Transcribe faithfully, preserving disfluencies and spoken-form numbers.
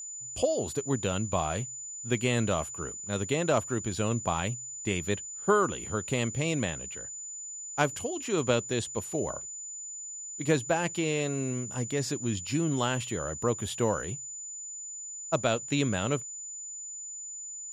polls that were done by the Gandalf Group. Now, the Gandalf Group is owned by David Hurley, her campaign manager. I've told you about this before because back in, I guess it was June last year, I broke a story about the amount of